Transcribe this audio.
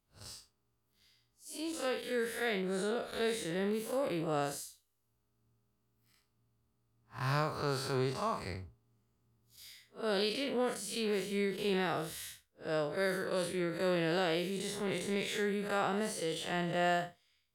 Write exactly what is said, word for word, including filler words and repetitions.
Seems like your friend was a lot closer than we thought he was. How close are we talking? Well, he didn't want to see what you came out of, well, wherever it was we were going alive. He just wanted to make sure you got a message, and, uh,